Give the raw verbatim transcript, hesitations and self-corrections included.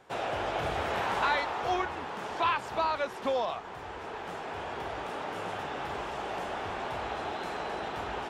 Ein unfassbares Tor.